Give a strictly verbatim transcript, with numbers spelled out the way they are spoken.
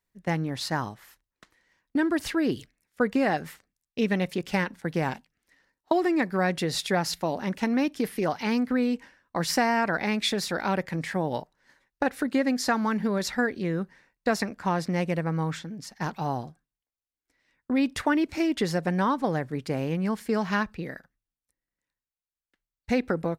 than yourself. Number three, forgive, even if you can't forget. Holding a grudge is stressful and can make you feel angry or sad or anxious or out of control. But forgiving someone who has hurt you doesn't cause negative emotions at all. Read twenty pages of a novel every day and you'll feel happier. Paper book